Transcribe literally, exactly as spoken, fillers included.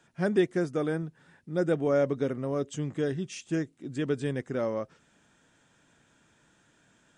هەندێک کەس دەڵێن نەدەبوایە بگەڕنەوە چونکە هیچ شتێک جێبەجێ نەکراوە.